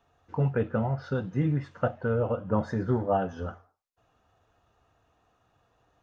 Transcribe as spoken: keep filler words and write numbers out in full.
Compétences d'illustrateur dans ses ouvrages.